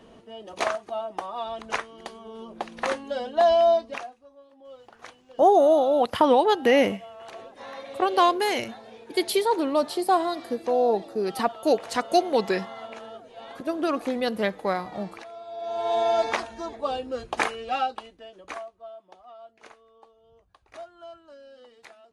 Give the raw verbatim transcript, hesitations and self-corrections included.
어어어 다 넣으면 돼. 그런 다음에 이제 취사 눌러. 취사한 그거 그 잡곡 작곡 모드 그 정도로 길면 될 거야. 어.